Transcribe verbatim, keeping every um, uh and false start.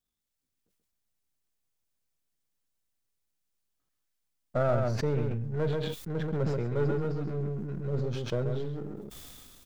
Ah, sim, mas, mas como assim? Mas, mas, mas os challenges